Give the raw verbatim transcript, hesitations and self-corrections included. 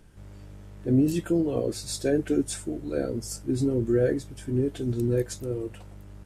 The musical note sustained to its full length, with no breaks between it and the next note.